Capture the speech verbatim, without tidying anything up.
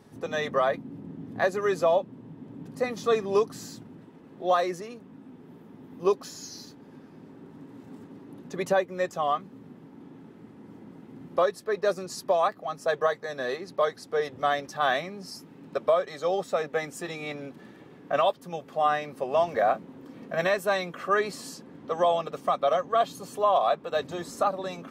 the knee brake. As a result, potentially looks lazy, looks to be taking their time. Boat speed doesn't spike once they break their knees. Boat speed maintains. The boat is also been sitting in an optimal plane for longer. And then as they increase the roll into the front, they don't rush the slide, but they do subtly